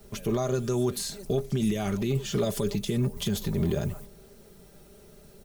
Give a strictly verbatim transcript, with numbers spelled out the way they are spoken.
Nu știu, la Rădăuț opt miliarde și la Fălticeni cinci sute de milioane.